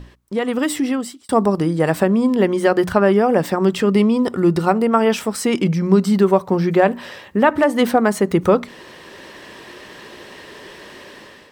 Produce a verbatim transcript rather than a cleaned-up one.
Il y a les vrais sujets aussi qui sont abordés. Il y a la famine, la misère des travailleurs, la fermeture des mines, le drame des mariages forcés et du maudit devoir conjugal, la place des femmes à cette époque.